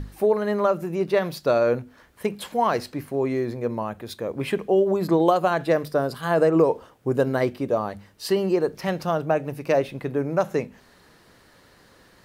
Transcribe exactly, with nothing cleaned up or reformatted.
fallen in love with your gemstone, think twice before using a microscope. We should always love our gemstones, how they look with the naked eye. Seeing it at ten times magnification can do nothing